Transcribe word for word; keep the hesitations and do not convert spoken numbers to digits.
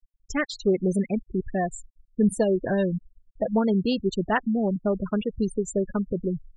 Attached to it was an empty purse, Monceux's own, that one indeed which at that morn held the hundred pieces so comfortably.